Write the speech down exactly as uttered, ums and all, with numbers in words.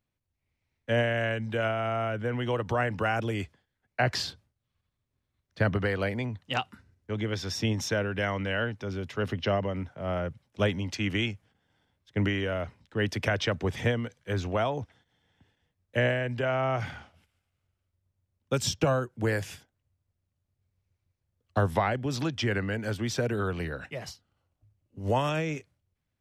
And uh, then we go to Brian Bradley, ex-Tampa Bay Lightning. Yeah. He'll give us a scene setter down there. Does a terrific job on uh, Lightning T V. It's going to be uh, great to catch up with him as well. And uh, let's start with our vibe was legitimate, as we said earlier. Yes. Why